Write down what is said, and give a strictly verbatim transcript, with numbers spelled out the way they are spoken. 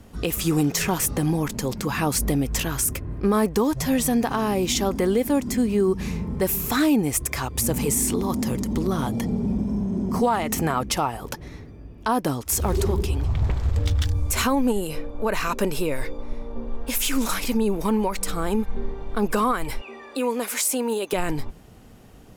If you entrust the mortal to House Dimitrescu, my daughters and I shall deliver to you the finest cups of his slaughtered blood. Quiet now, child. Adults are talking. Tell me what happened here. If you lie to me one more time, I'm gone. You will never see me again.